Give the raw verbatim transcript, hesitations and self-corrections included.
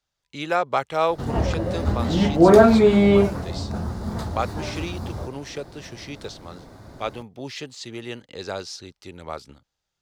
ایلا بھٹ آو کنۄہ شیتھ تہٕ پنژشیٖتھ منٛز حکومتس دٔسۍ پدم شری تہٕ کنۄہ شیتھ تہٕ شُشیٖتھ منٛز پدم بھوشن سِوِلین اعزاز سۭتۍ تہِ نوازنہٕ۔